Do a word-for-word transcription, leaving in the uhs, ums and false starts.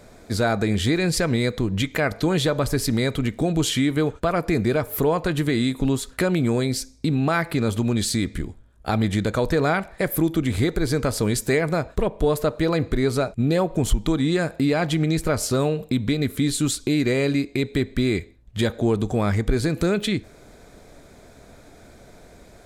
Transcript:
em gerenciamento de cartões de abastecimento de combustível para atender a frota de veículos, caminhões e máquinas do município. A medida cautelar é fruto de representação externa proposta pela empresa Neoconsultoria e Administração e Benefícios Eireli E P P. De acordo com a representante,